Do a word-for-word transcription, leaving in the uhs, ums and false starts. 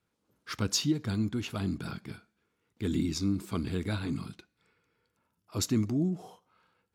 Spaziergang durch Weinberge, gelesen von Helga Heinold. Aus dem Buch